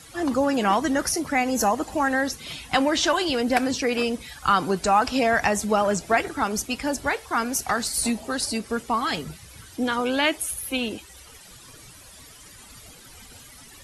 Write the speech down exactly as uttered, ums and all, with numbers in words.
I'm going in all the nooks and crannies, all the corners, and we're showing you and demonstrating um, with dog hair as well as breadcrumbs, because breadcrumbs are super, super fine. Now let's see.